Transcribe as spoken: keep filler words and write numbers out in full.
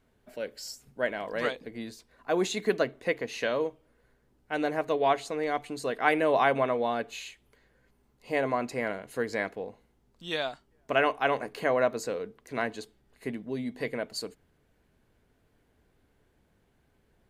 Netflix right now, right? right. Like he's. I wish you could like pick a show, and then have the watch something options. Like I know I want to watch Hannah Montana, for example. Yeah. But I don't. I don't care what episode. Can I just? Could will you pick an episode?